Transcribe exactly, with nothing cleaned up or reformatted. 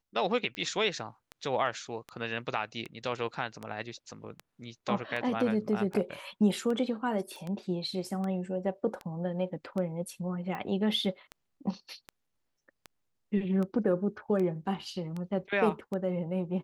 那我会给 B 说一声，这我二说，可能人不咋地，你到时候看怎么来就怎么，你到时候该怎么安排怎么安排。哎，对对对对对，你说这句话的前提是相当于说，在不同的那个托人的情况下，一个是就是不得不托人办事，然后在被对啊，托的人那边